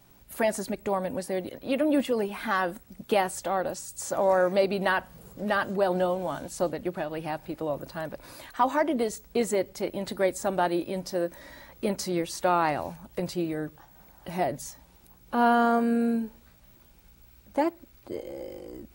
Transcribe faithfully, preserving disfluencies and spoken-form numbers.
Frances McDormand was there. You don't usually have guest artists, or maybe not not well-known ones, so that you probably have people all the time. But how hard it is is it to integrate somebody into into your style, into your heads? Um, that uh,